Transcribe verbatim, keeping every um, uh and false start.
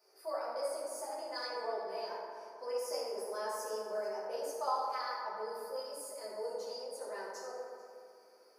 For a missing seventy-nine-year-old man, police say he was last seen wearing a baseball hat, a blue fleece, and blue jeans around two